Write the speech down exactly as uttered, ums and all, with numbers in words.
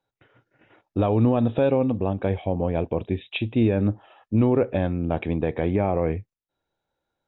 La unuan feron blankaj homoj alportis ĉi tien nur en la kvindekaj jaroj.